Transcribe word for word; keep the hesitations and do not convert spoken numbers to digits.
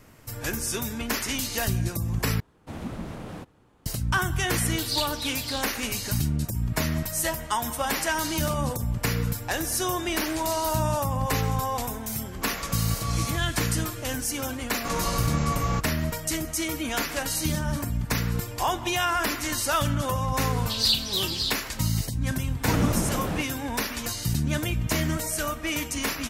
한숨 mintigayo anche si può kika kika se un facciamio handsum mi wo ianti tu ensioni wo tintini akasia obianti sono nyami uno so bi ubia nyami teno so bi tibi